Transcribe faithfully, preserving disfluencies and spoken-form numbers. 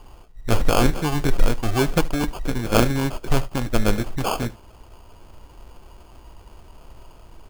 Nach der Einführung des Alkoholverbots für den Reinigungskosten und Vandalismus